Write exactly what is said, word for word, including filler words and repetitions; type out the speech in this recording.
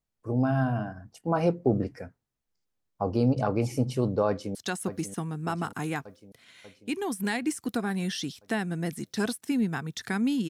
para uma, tipo uma república. Alguém, alguém sentiu dó de... S časopisom Mama a ja. Jednou z najdiskutovanejších tém medzi čerstvými mamičkami